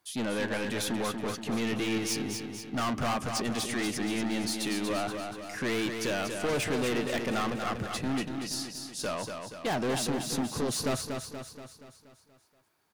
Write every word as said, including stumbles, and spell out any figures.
you know, they're going to do some work with communities and nonprofits, industries, and unions to uh, create uh, forest-related economic opportunities. So, yeah, there's some, some cool stuff.